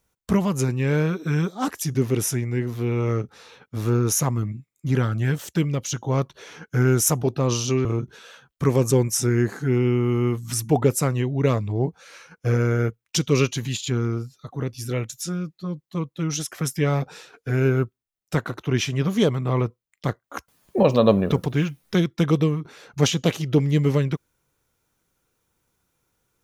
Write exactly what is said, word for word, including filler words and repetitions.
prowadzenie akcji dywersyjnych w w samym Iranie, w tym na przykład sabotaż prowadzących wzbogacanie uranu. Czy to rzeczywiście akurat Izraelczycy, to to to już jest kwestia taka, której się nie dowiemy, no ale tak Można to domniemywać. podejrz te tego do właśnie takich domniemywań